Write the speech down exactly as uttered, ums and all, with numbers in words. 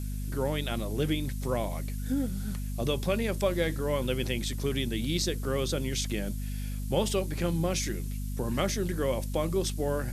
growing on a living frog. Although plenty of fungi grow on living things, including the yeast that grows on your skin, most don't become mushrooms. For a mushroom to grow, a fungal spore